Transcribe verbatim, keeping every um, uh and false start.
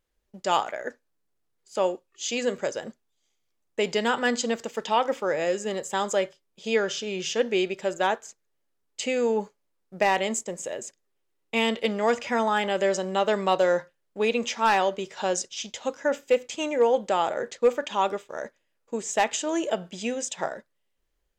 daughter. So she's in prison. They did not mention if the photographer is, and it sounds like he or she should be, because that's two bad instances. And in North Carolina, there's another mother waiting trial because she took her fifteen-year-old daughter to a photographer who sexually abused her.